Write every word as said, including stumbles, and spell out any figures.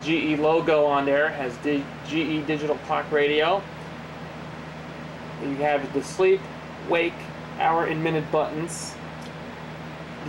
G E logo on there, has G E digital clock radio. You have the sleep, wake, hour and minute buttons.